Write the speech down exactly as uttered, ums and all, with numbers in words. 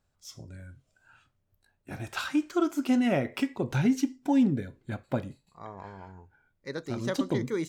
そうね。いやね、タイトル付けね、結構大事っぽいんだよ、やっぱり。ああ。え、だって石原君、今日